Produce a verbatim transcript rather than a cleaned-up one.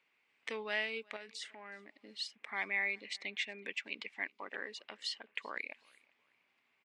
The way buds form is the primary distinction between different orders of Suctoria.